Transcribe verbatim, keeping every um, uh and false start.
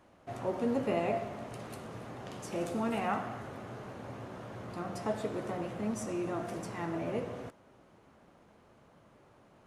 Open the bag, take one out. Don't touch it with anything so you don't contaminate it.